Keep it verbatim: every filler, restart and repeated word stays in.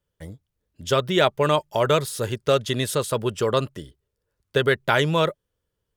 ଯଦି ଆପଣ ଅର୍ଡ଼ର ସହିତ ଜିନିଷସବୁ ଯୋଡ଼ନ୍ତି, ତେବେ ଟାଇମର୍